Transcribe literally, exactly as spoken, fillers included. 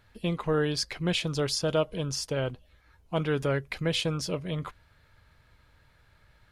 inquiries, commissions are set up instead, under the Commissions of Inquiry.